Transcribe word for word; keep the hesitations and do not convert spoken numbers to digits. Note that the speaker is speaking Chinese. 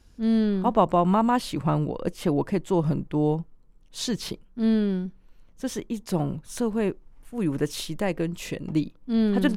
嗯，好宝宝，妈妈喜欢我，而且我可以做很多事情。嗯，这是一种社会赋予我的期待跟权利。嗯，他就